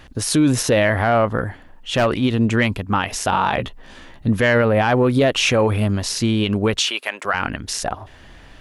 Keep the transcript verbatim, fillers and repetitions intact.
The soothsayer, however, shall eat and drink at my side, and verily I will yet show him a sea in which he can drown himself.